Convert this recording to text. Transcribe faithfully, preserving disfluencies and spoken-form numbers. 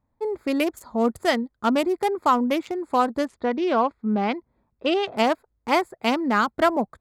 Phillips Hodson American foundation for the study of main A F S એમના પ્રમુખ